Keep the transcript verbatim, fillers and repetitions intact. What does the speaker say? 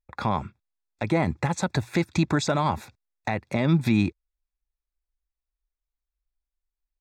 dot com. Again, that's up to fifty percent off at M V